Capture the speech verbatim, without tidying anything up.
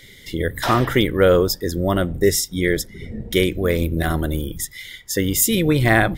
to your Concrete Rose is one of this year's Gateway nominees. So you see we have